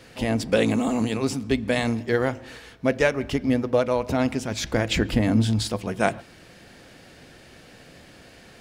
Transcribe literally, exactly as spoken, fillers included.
Cans banging on them, you know, listen to the big band era. My dad would kick me in the butt all the time because I'd scratch your cans and stuff like that.